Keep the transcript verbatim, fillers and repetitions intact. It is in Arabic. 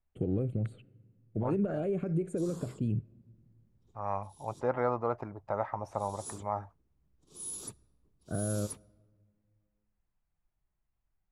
والله في مصر. هو وبعدين انت بقى اي حد يكسب يقول لك تحكيم. اه هو انت ايه الرياضة دلوقتي اللي بتتابعها مثلا ومركز معاها؟ آه